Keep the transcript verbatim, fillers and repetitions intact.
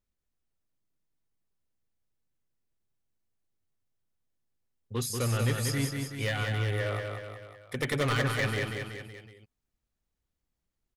بص انا نفسي يعني كده كده انا عارف يعني